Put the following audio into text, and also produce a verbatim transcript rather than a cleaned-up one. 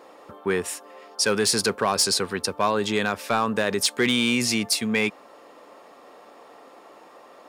with. So this is the process of retopology, and I've found that it's pretty easy to make